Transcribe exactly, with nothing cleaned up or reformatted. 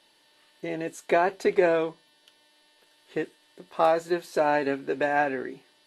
And it's got to go hit the positive side of the battery.